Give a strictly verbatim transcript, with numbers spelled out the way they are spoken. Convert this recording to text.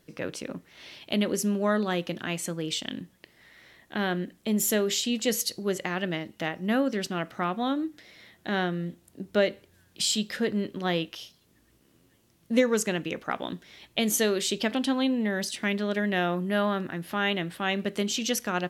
to go to. And it was more like an isolation. Um, and so she just was adamant that, no, there's not a problem. Um, but she couldn't, like, there was going to be a problem. And so she kept on telling the nurse, trying to let her know, no, I'm, I'm fine, I'm fine. But then she just got up